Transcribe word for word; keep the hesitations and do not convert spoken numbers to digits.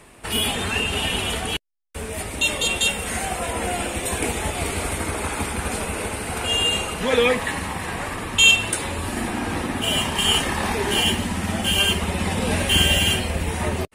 Boa noite.